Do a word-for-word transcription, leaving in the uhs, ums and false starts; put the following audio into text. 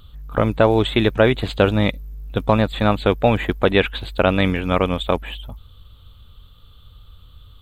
Кроме того, усилия правительств должны дополняться финансовой помощью и поддержкой со стороны международного сообщества.